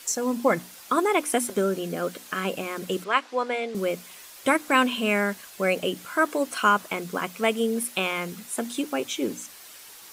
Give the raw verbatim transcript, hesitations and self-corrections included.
So important. On that accessibility note, I am a black woman with dark brown hair, wearing a purple top and black leggings and some cute white shoes.